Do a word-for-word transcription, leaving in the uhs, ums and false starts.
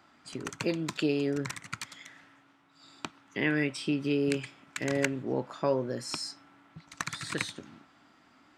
to in-game M O T D, and we'll call this system.